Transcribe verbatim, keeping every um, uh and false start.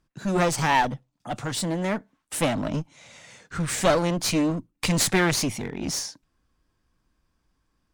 who has had a person in their family who fell into conspiracy theories